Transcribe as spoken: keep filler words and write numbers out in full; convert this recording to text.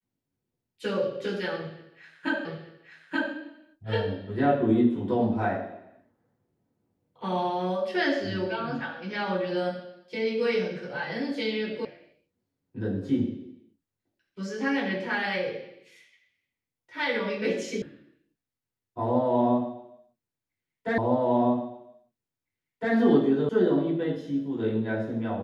就就这样子。嗯，比较属于主动派。哦，确实，我刚刚嗯，想了一下，我觉得杰尼龟也很可爱，但是杰尼龟冷静。不是它感觉太太容易被气。哦哦，但是我觉得最容易被欺负的应该是妙